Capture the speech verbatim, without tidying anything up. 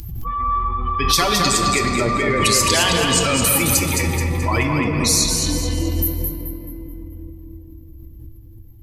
The challenges of getting Liberia to stand on its own feet again are enormous.